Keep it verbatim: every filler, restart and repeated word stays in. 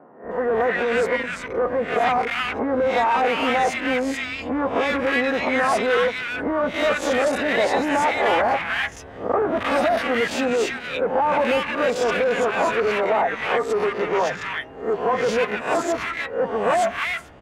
What is the correction that you make? The Bible makes great that there's a crooked in your life. Okay, what you're doing. Your crooked makes crooked. It's what?